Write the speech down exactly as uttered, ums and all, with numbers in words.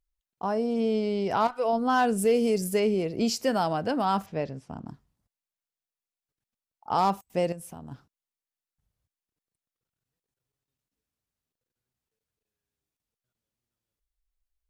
Ay abi onlar zehir zehir. İçtin ama değil mi? Aferin sana. Aferin sana.